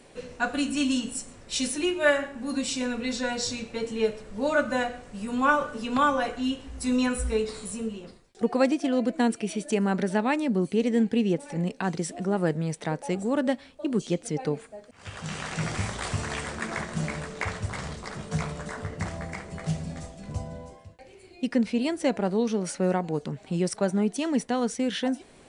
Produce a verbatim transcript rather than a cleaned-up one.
определить счастливое будущее на ближайшие пять лет города, Ямала и Тюменской земли. Руководителю Лабытнанской системы образования был передан приветственный адрес главы администрации города и букет цветов. И конференция продолжила свою работу. Ее сквозной темой стало совершенствование